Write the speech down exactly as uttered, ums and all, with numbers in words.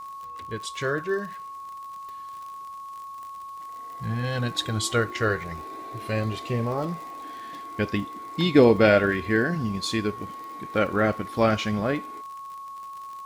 its charger, and it's going to start charging. The fan just came on. Got the Ego battery here. You can see the get that rapid flashing light.